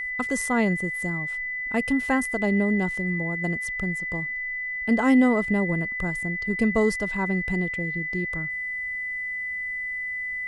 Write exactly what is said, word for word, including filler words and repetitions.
Of the science itself, I confess that I know nothing more than its principle, and I know of no one at present who can boast of having penetrated deeper.